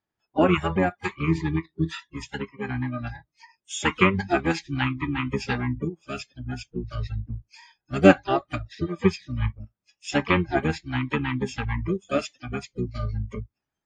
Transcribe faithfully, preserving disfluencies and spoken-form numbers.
और यहाँ पे आपका एज लिमिट कुछ इस तरीके का रहने वाला है, second August nineteen ninety seven to first August two thousand to. अगर आपका शुरू फिर सुनाई पर second August nineteen ninety seven to first August two thousand to